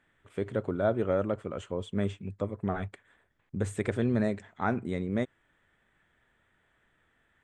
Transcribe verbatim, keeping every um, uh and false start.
الفكرة كلها بيغير لك في الأشخاص، ماشي متفق معاك. بس كفيلم ناجح عن يعني